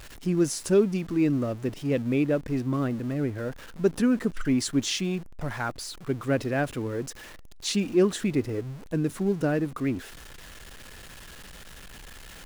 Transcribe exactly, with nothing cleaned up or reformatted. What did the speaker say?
He was so deeply in love that he had made up his mind to marry her, but through a caprice which she, perhaps, regretted afterwards, she ill-treated him, and the fool died of grief.